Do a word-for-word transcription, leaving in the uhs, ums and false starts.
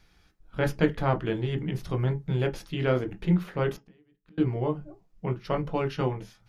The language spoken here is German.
Respektable Nebeninstrumenten-Lapsteeler sind Pink Floyds David Gilmour und John Paul Jones.